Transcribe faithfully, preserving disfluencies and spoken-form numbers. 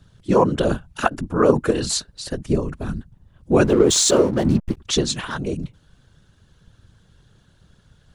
"Yonder, at the broker's," said the old man, "where there are so many pictures hanging."